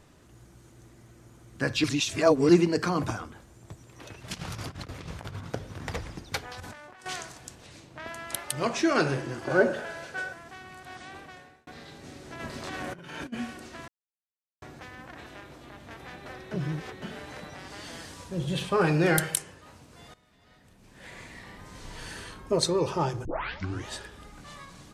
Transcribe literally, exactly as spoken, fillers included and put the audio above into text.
That's your yeah, we're leaving the compound. Not sure on that now, right? Mm-hmm. It's just fine there. Well, it's a little high, but